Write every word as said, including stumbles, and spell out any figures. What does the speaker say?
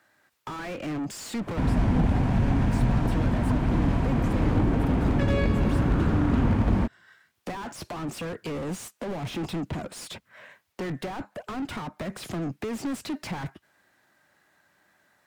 I am super upset with that letter. My sponsor has been a big fan of the company for some time. That sponsor is the Washington Post. Their depth on topics from business to tech